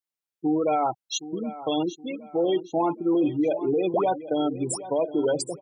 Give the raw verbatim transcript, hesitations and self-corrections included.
por a steampunk foi contra o Leviathan do Scott Westerfeld.